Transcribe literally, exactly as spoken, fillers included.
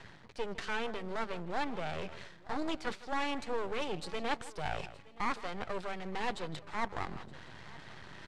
acting kind and loving one day, only to fly into a rage the next day, often over an imagined problem.